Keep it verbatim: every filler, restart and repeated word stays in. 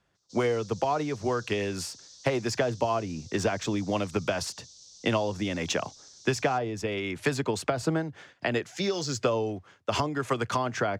where the body of work is, hey, this guy's body is actually one of the best in all of the N H L. This guy is a physical specimen, and it feels as though the hunger for the contract